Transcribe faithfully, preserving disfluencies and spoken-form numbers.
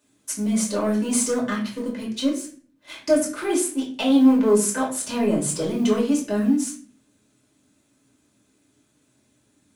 Miss Dorothy still act for the pictures? Does Chris, the amiable Scots Terrier, still enjoy his bones?